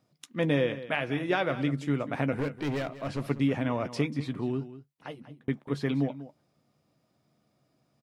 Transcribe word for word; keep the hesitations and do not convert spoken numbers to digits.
Men, øh, men altså, jeg er i hvert fald ikke i tvivl om, at han har hørt det her, og så fordi han har tænkt i sit hoved, nej, han kan ikke gå selvmord.